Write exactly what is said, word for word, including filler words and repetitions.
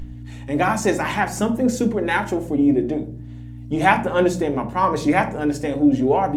And God says, I have something supernatural for you to do. You have to understand my promise. You have to understand whose you are.